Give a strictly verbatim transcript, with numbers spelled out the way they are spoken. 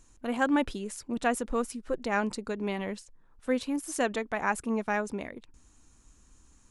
But I held my peace, which I suppose he put down to good manners, for he changed the subject by asking if I was married.